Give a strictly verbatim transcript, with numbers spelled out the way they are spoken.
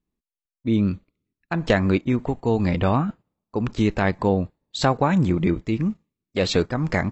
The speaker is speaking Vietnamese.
Biên, anh chàng người yêu của cô ngày đó, cũng chia tay cô sau quá nhiều điều tiếng và sự cấm cản